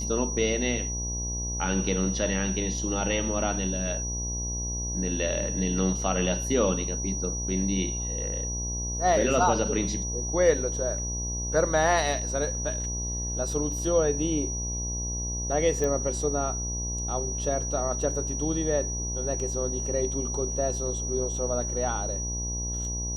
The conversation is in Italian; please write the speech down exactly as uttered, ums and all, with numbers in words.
resistono bene, anche non c'è neanche nessuna remora nel, nel, nel non fare le azioni, capito? Quindi eh, eh, quella esatto, è la cosa principale. È quello, cioè, per me è, sarebbe, beh, la soluzione di, non è che se una persona ha un certo, una certa attitudine, non è che se non gli crei tu il contesto lui non se lo vada a creare.